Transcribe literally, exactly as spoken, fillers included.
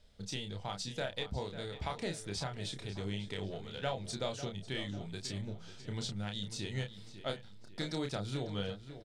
我建议的话，其实在 Apple 那个 Podcast 的下面是可以留言给我们的，让我们知道说你对于我们的节目有没有什么样的意见。因为呃，跟各位讲，就是我们